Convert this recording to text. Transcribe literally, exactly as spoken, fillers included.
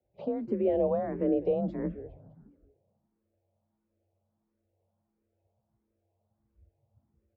appeared to be unaware of any danger.